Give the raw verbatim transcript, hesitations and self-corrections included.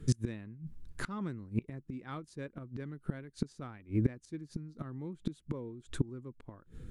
then commonly at the outset of democratic society that citizens are most disposed to live apart.